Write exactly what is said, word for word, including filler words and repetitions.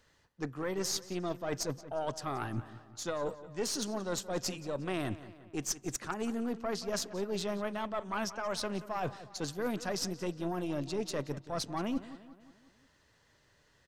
The greatest female fights of all time. So this is one of those fights that you go, man, it's it's kind of evenly priced. Yes, Weili Zhang right now about minus one seventy-five. So it's very enticing to take Joanna Jędrzejczyk at the plus money.